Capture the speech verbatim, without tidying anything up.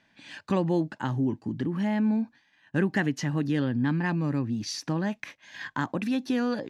Klobouk a hůlku druhému, rukavice hodil na mramorový stolek a odvětil,